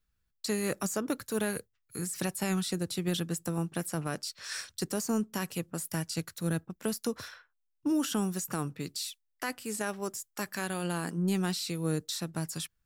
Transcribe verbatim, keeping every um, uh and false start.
Czy osoby, które zwracają się do ciebie, żeby z tobą pracować, czy to są takie postacie, które po prostu muszą wystąpić? Taki zawód, taka rola, nie ma siły, trzeba coś